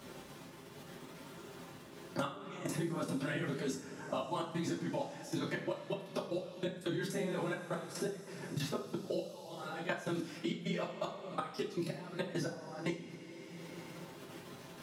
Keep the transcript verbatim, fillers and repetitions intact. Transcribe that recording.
Now, let me answer your question right here, because uh, one of the things that people ask is, okay, what, what the oil? So you're saying that whenever I'm sick, just put the oil on, I got some E P up, up in my kitchen cabinet, is that all I need?